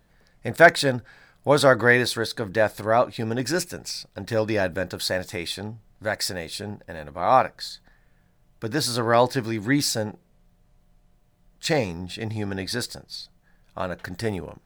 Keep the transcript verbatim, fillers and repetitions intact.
Infection was our greatest risk of death throughout human existence until the advent of sanitation, vaccination, and antibiotics. But this is a relatively recent change in human existence on a continuum.